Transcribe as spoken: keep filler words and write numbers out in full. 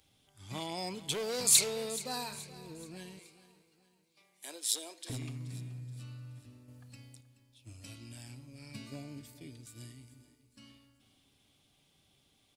On the dresser by the rain, and it's empty. So right now I won't feel a thing.